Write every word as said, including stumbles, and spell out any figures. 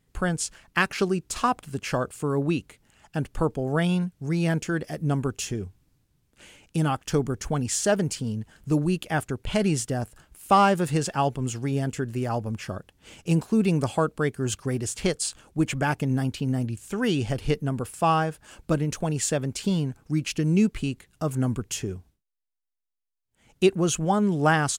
Prince actually topped the chart for a week, and Purple Rain re-entered at number two. In October twenty seventeen, the week after Petty's death, five of his albums re-entered the album chart, including the Heartbreakers' Greatest Hits, which back in nineteen ninety-three had hit number five, but in twenty seventeen reached a new peak of number two. It was one last